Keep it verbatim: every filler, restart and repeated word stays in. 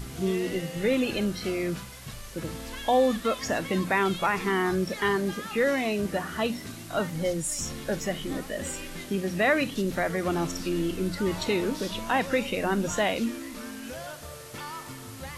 He is really into sort of old books that have been bound by hand, and during the height of his obsession with this, he was very keen for everyone else to be into it too, which I appreciate, I'm the same.